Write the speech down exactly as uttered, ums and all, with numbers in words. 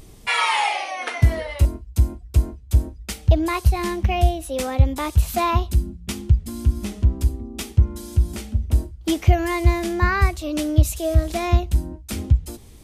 It might sound crazy what I'm about to say. You can run a mile training your skill day.